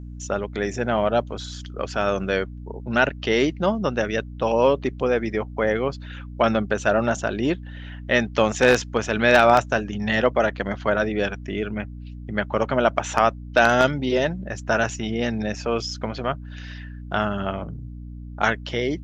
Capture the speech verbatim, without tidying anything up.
a lo que le dicen ahora, pues, o sea, donde un arcade, ¿no? Donde había todo tipo de videojuegos cuando empezaron a salir. Entonces, pues él me daba hasta el dinero para que me fuera a divertirme. Y me acuerdo que me la pasaba tan bien estar así en esos, ¿cómo se llama? Ah, arcade.